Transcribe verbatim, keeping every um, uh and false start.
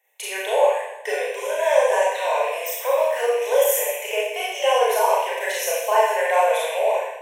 Dear Door, go to Blue Nile dot com and use promo code LISTEN to get fifty dollars off your purchase of five hundred dollars or more.